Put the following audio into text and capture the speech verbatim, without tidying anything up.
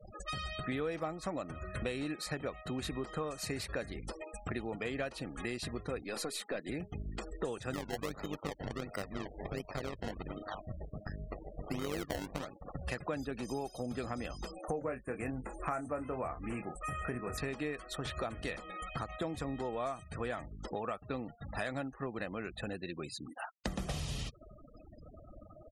위오의 방송은 매일 새벽 두 시부터 세 시까지, 그리고 매일 아침 네 시부터 여섯 시까지, 또 저녁 여덟 시부터 오전까지 회차로 보내드립니다. 위오의 방송은 객관적이고 공정하며 포괄적인 한반도와 미국 그리고 세계 소식과 함께 각종 정보와 교양, 오락 등 다양한 프로그램을 전해드리고 있습니다.